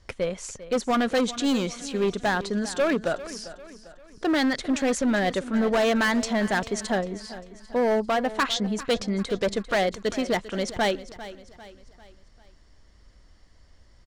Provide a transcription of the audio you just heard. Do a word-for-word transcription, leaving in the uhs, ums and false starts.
This is one of those geniuses you read about in the storybooks. The men that can trace a murder from the way a man turns out his toes, or by the fashion he's bitten into a bit of bread that he's left on his plate.